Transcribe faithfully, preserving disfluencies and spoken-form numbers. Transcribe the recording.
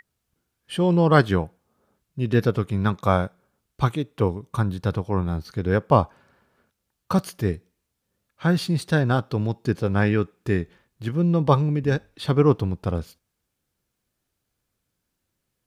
小脳ラジオに出た時になんかパキッと感じたところなんですけど、やっぱかつて配信したいなと思ってた内容って自分の番組で喋ろうと思ったら